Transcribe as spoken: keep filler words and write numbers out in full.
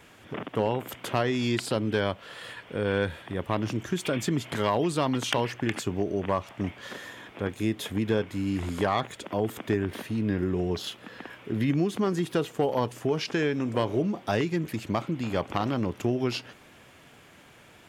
Dorf Taiji an der äh, japanischen Küste. Ein ziemlich grausames Schauspiel zu beobachten. Da geht wieder die Jagd auf Delfine los. Wie muss man sich das vor Ort vorstellen und warum eigentlich machen die Japaner notorisch